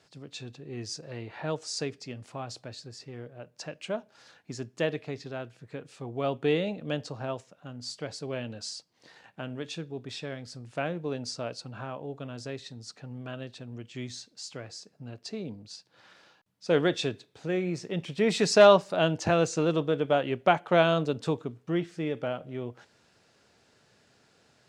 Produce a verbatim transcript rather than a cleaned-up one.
Richard is a health, safety and fire specialist here at Tetra. He's a dedicated advocate for well-being, mental health and stress awareness. And Richard will be sharing some valuable insights on how organisations can manage and reduce stress in their teams. So Richard, please introduce yourself and tell us a little bit about your background and talk briefly about your